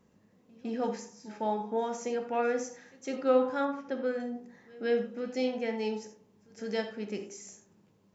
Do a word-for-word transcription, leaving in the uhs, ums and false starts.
He hopes for more Singaporeans to grow comfortable with putting their names to their critics